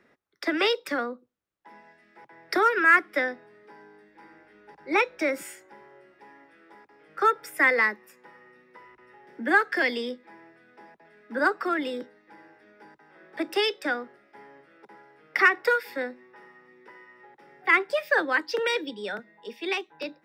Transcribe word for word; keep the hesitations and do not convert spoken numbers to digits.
tomato, tomate, lettuce, Kopfsalat, broccoli, broccoli, potato, Kartoffel. Thank you for watching my video. If you liked it,